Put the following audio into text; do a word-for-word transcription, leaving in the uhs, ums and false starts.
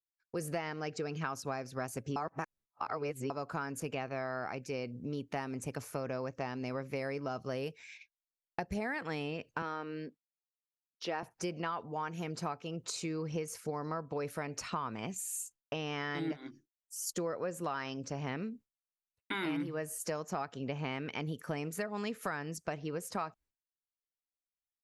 was them like doing Housewives recipe or with BravoCon together. I did meet them and take a photo with them. They were very lovely. Apparently, um, Jeff did not want him talking to his former boyfriend, Thomas, and mm. Stuart was lying to him, mm. and he was still talking to him, and he claims they're only friends, but he was talking